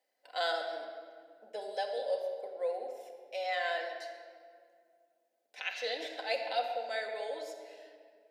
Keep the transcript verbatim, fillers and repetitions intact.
um, the level of growth and passion I have for my roles